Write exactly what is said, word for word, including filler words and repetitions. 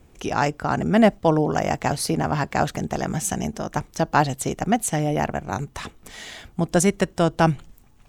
aikaa, niin mene polulle ja käy siinä vähän käyskentelemässä, niin tuota, sä pääset siitä metsään ja järven rantaan. Mutta sitten tuota,